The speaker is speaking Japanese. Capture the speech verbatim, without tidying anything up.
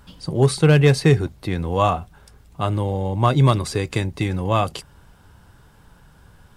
そのオーストラリア政府っていうのはあの、まあ、今の政権っていうのは